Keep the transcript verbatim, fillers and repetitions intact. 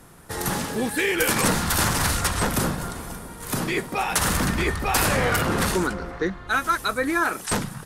¡Fusílenlo! ¡Disparen! ¡Disparen! Comandante. ¡A, a pelear!